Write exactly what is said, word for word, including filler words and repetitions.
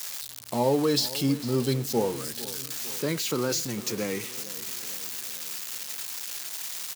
Always keep moving forward. Thanks for listening today.